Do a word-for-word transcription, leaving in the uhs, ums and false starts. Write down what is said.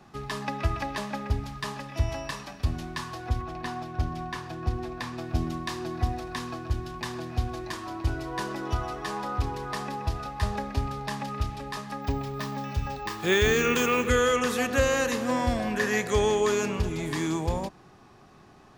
Hey, little girl, is your daddy home? Did he go and leave you all?